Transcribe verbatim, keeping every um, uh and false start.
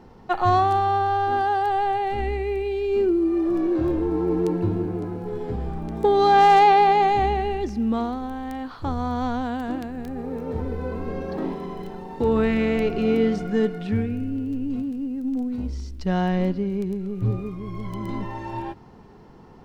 Are you? Where's my heart? Where is the dream we started?